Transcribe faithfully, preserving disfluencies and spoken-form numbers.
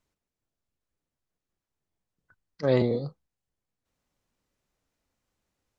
ايوه.